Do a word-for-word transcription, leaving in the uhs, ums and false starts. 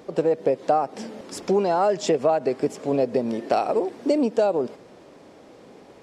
repetat spune altceva decât spune demnitarul, demnitarul